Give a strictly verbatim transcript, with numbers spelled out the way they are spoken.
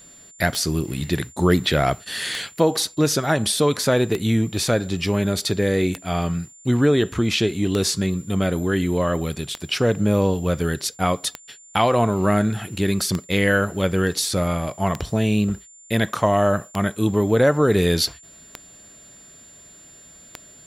Absolutely. You did a great job. Folks, listen, I am so excited that you decided to join us today. Um, we really appreciate you listening, no matter where you are, whether it's the treadmill, whether it's out out on a run, getting some air, whether it's uh, on a plane, in a car, on an Uber, whatever it is.